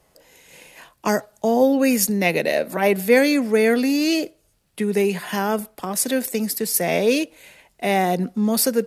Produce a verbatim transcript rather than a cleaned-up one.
are always negative, right? Very rarely do they have positive things to say. And most of the